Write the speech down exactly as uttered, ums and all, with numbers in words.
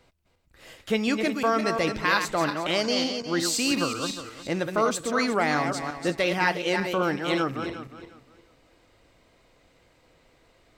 Can you confirm that they passed on any receivers in the first three rounds that they had in for an interview?